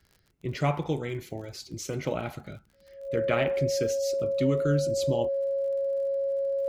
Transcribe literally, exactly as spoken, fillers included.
In tropical rainforest in Central Africa, their diet consists of duikers and small